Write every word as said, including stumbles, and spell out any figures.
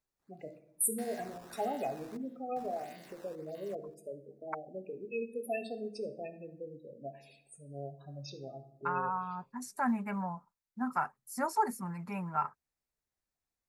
なんかそのあの皮が指の皮が抜けたり豆ができたりとか、なんか意外と最初のうちは大変だみたいなその話もあって。ああ、確かにでもなんか強そうですもんね、弦が。